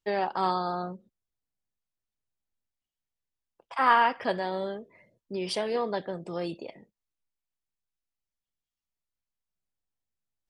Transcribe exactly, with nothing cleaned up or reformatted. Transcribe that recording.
是嗯，它可能女生用的更多一点。